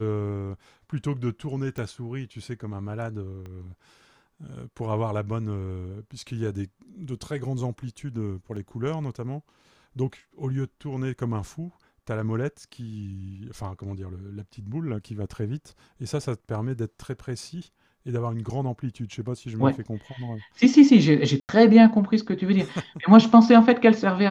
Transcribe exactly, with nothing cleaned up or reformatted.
euh, plutôt que de tourner ta souris, tu sais, comme un malade, euh, euh, pour avoir la bonne... Euh, puisqu'il y a des, de très grandes amplitudes pour les couleurs, notamment. Donc, au lieu de tourner comme un fou, tu as la molette qui... Enfin, comment dire, le, la petite boule là, qui va très vite. Et ça, ça te permet d'être très précis et d'avoir une grande amplitude. Je ne sais pas si je me ouais. fais comprendre. Si, si, si, j'ai, j'ai très bien compris ce que tu veux dire. Mais moi, je pensais en fait qu'elle servait